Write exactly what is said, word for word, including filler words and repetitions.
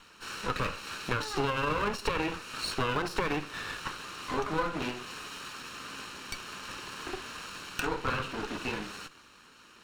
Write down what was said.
Okay, now slow and steady, slow and steady. Look toward me. Go faster if you can.